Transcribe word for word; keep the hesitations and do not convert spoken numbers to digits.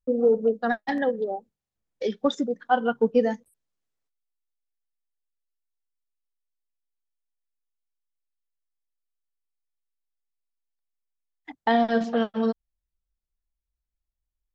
و- وكمان لو الكرسي بيتحرك وكده. آه، في رمضان.